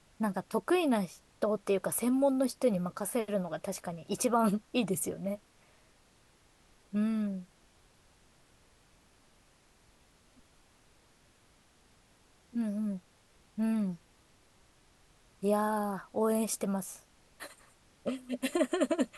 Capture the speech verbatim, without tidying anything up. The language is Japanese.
なんか得意な人っていうか専門の人に任せるのが確かに一番いいですよね。うん。うんうん。うん。いやー、応援してます。